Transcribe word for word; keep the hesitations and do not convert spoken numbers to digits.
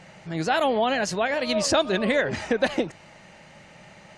He goes, I don't want it. I said, well, I got to give you something here. Thanks.